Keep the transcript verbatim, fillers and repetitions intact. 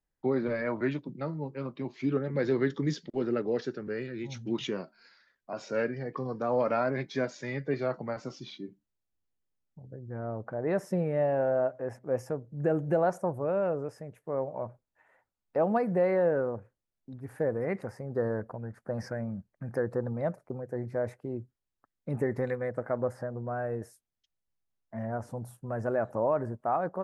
Pois é, eu vejo, não, eu não tenho filho, né? Mas eu vejo com minha esposa, ela gosta também, a gente Uhum. curte a, a série, aí quando dá o horário, a gente já senta e já começa a assistir. Legal, cara. E assim, é, é- essa The, The Last of Us, assim, tipo, é, um- é uma ideia diferente, assim, de, quando a gente pensa em entretenimento, porque muita gente acha que entretenimento acaba sendo mais é, assuntos mais aleatórios e tal. E